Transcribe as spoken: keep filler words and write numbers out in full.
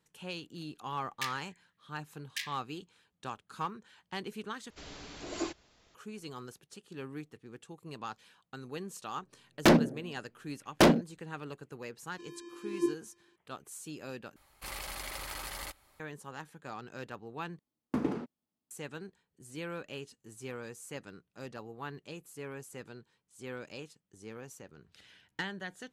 K E R I hyphen Harvey dot com. And if you'd like to cruising on this particular route that we were talking about on Windstar, as well as many other cruise options, you can have a look at the website. It's cruises dot co dot here in South Africa on zero one one seven zero eight zero seven zero one one eight zero seven zero eight zero seven. And that's it.